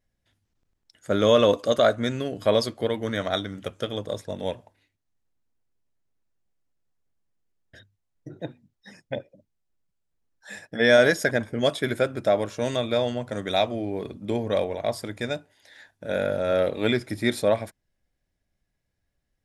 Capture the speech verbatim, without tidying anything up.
فاللي هو لو اتقطعت منه خلاص الكرة جون يا معلم، انت بتغلط اصلا ورا. هي لسه كان في الماتش اللي فات بتاع برشلونة اللي هما كانوا بيلعبوا الظهر او العصر كده، آه غلط كتير صراحة.